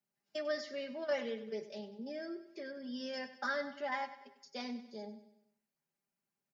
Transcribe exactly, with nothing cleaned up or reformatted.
He was rewarded with a new two-year contract extension.